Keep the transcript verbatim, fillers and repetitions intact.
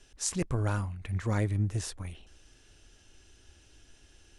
Slip around and drive him this way.